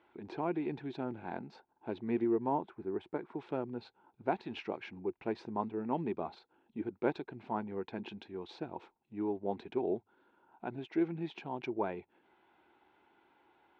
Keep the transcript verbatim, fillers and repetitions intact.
entirely into his own hands, has merely remarked with a respectful firmness, "That instruction would place them under an omnibus. You had better confine your attention to yourself, you will want it all," and has driven his charge away.